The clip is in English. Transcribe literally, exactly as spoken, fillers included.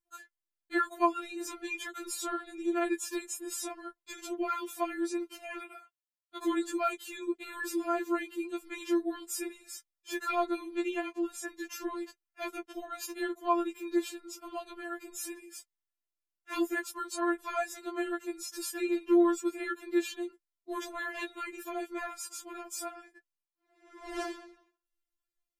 Air quality is a major concern in the United States this summer due to wildfires in Canada. According to I Q Air's live ranking of major world cities, Chicago, Minneapolis, and Detroit have the poorest air quality conditions among American cities. Health experts are advising Americans to stay indoors with air conditioning or to wear N ninety-five masks when outside.